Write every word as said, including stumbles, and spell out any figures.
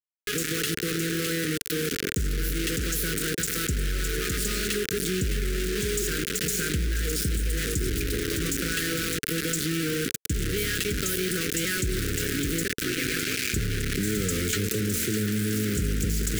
Pode comer no eu não tô. Vira passa, vai gastar. Fala no pudim. Essa mina eu sei que ela é bonita. Toma pra ela um cordão de ouro. Vê a vitória e não vê a luta. Menina, yeah, já tô no filé mignon. Essa que